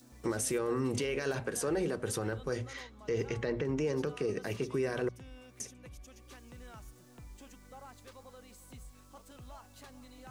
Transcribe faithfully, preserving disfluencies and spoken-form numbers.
información llega a las personas y la persona pues eh, está entendiendo que hay que cuidar a los...